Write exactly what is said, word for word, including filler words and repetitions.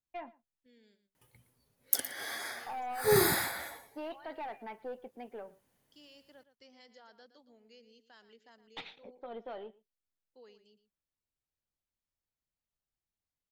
हम्म। और केक का और क्या रखना है, केक कितने किलो? केक रखते हैं, ज्यादा तो होंगे नहीं, फैमिली फैमिली है तो। Sorry sorry. कोई नहीं।